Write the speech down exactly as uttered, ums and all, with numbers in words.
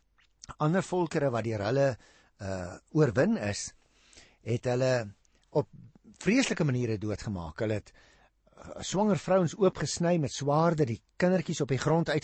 ander volkere wat deur hulle uh, oorwin is, het hulle op vreeslike maniere doodgemaak. Hulle het uh, swanger vrouens oopgesny met swaarde, die kindertjies op die grond uit